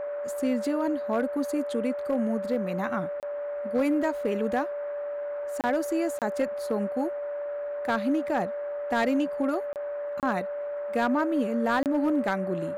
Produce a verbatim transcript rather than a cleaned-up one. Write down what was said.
ᱥᱤᱨᱡᱟᱹᱣᱟᱱ ᱦᱚᱲᱠᱩᱥᱤ ᱪᱩᱨᱤᱛ ᱠᱚ ᱢᱩᱫᱽᱨᱮ ᱢᱮᱱᱟᱜᱼᱟ ᱜᱳᱭᱮᱱᱫᱟ ᱯᱷᱮᱞᱩᱫᱟ, ᱥᱟᱬᱮᱥᱤᱭᱟᱹ ᱥᱟᱪᱮᱫ ᱥᱚᱝᱠᱩ, ᱠᱟᱹᱦᱱᱤᱠᱟᱨ ᱛᱟᱨᱤᱱᱤ ᱠᱷᱩᱲᱳ ᱟᱨ ᱜᱟᱢᱟᱢᱤᱭᱟᱹ ᱞᱟᱞᱢᱳᱦᱚᱱ ᱜᱟᱝᱜᱩᱞᱤ ᱾